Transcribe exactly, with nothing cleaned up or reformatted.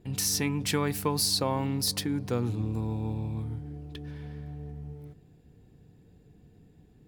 and sing joyful songs to the Lord.